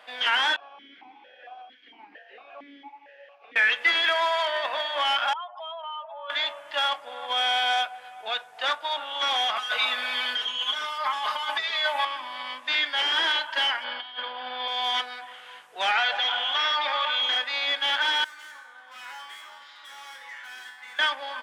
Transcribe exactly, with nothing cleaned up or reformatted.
لهم